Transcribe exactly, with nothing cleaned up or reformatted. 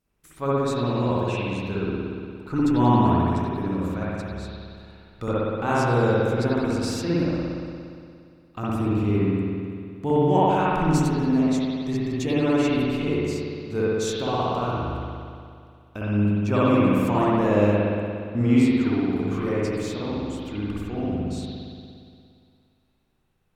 focus on a lot of issues that come to our mind because they do affect us. But as a, for example, as a singer, I'm thinking, well, what happens to the next, the, the generation of kids that start a band and, do you know what I mean, find their musical and creative songs through performance?